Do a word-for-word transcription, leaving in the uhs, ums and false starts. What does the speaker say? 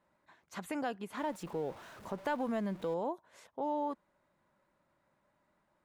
잡생각이 사라지고 걷다 보면은 또 어,